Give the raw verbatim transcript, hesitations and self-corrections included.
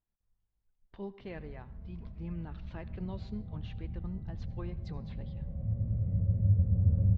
Pulcheria dient demnach Zeitgenossen und späteren als Projektionsfläche.